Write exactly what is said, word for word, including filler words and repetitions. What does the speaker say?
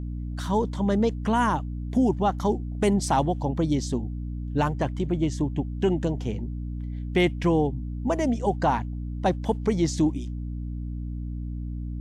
เขาทำไมไม่กล้าพูดว่าเขาเป็นสาวกของพระเยซูหลังจากที่พระเยซูถูกตรึงกางเขนเปโตรไม่ได้มีโอกาสไปพบพระเยซูอีก